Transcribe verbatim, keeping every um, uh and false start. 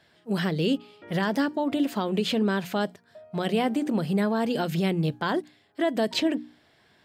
उहाँले राधा पौडेल फाउन्डेसन मार्फत मर्यादित महिनावारी अभियान नेपाल र दक्षिण